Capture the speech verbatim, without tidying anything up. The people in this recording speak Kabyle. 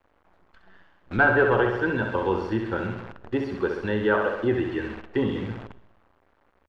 Ma d iḍrisen ɣezzifen d iseggasen aya ideg n tin.